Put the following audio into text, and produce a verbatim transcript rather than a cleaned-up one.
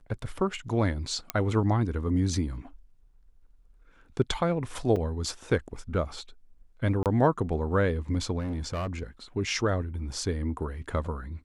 At the first glance, I was reminded of a museum. The tiled floor was thick with dust, and a remarkable array of miscellaneous objects was shrouded in the same gray covering.